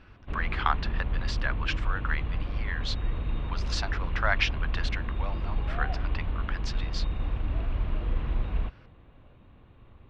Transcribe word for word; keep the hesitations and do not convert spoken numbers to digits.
Break Hunt had been established for a great many years, was the central attraction of a district well known for its hunting propensities.